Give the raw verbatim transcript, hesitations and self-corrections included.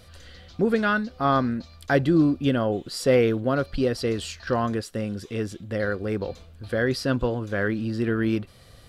Moving on, um, I do, you know, say one of P S A's strongest things is their label. Very simple, very easy to read.